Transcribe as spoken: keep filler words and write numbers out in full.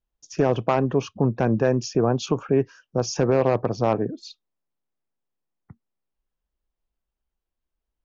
si els bàndols contendents hi van sofrir les seves represàlies.